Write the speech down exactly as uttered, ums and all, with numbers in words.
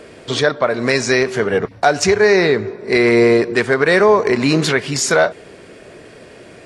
social para el mes de febrero. Al cierre eh, de febrero, el I M S S registra